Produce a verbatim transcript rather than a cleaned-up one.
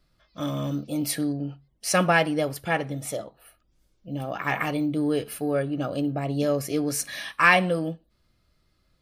um, into somebody that was proud of themselves. You know, I, I didn't do it for, you know, anybody else. It was, I knew